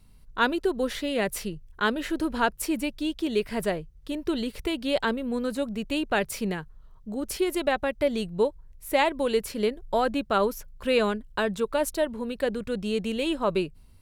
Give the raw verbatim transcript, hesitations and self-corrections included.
আমি তো বসেই আছি, আমি শুধু ভাবছি যে কী কী লেখা যায়, কিন্তু লিখতে গিয়ে আমি মনোযোগ দিতেই পারছি না, গুছিয়ে যে ব্যাপারটা লিখব, স্যার বলেছিলেন অয়দিপাউস, ক্রেওণ আর জোকাস্টার ভূমিকা দুটো দিয়ে দিলেই হবে।